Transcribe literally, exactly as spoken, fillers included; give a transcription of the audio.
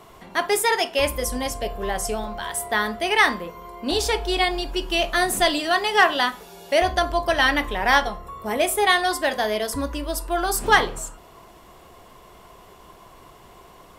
A pesar de que esta es una especulación bastante grande, ni Shakira ni Piqué han salido a negarla, pero tampoco la han aclarado. ¿Cuáles serán los verdaderos motivos por los cuales